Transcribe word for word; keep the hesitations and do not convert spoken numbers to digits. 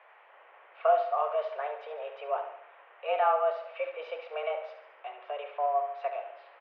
first August nineteen eighty-one, eight hours, fifty-six minutes and thirty-four seconds.